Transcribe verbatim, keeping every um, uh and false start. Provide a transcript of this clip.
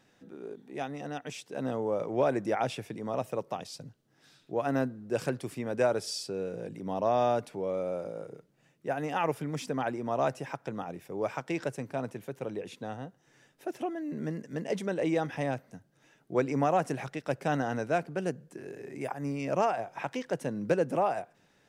يعني أنا عشت أنا ووالدي عاش في الإمارات ثلاثة عشر سنة، وأنا دخلت في مدارس الإمارات، ويعني أعرف المجتمع الإماراتي حق المعرفة. وحقيقة كانت الفترة اللي عشناها فترة من من من أجمل أيام حياتنا. والإمارات الحقيقة كان آنذاك بلد يعني رائع، حقيقة بلد رائع.